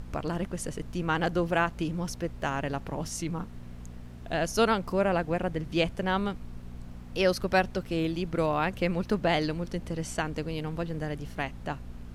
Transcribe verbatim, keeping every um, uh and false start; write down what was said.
parlare questa settimana, dovrà Timo aspettare la prossima. Eh, sono ancora alla guerra del Vietnam e ho scoperto che il libro anche è molto bello, molto interessante, quindi non voglio andare di fretta.